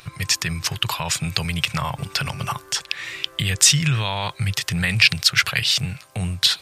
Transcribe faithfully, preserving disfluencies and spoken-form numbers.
mit dem Fotografen Dominique Nah unternommen hat. Ihr Ziel war, mit den Menschen zu sprechen und